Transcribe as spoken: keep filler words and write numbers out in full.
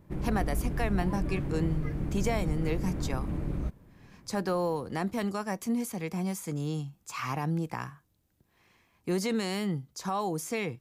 해마다 색깔만 바뀔 뿐 디자인은 늘 같죠. 저도 남편과 같은 회사를 다녔으니 잘 압니다. 요즘은 저 옷을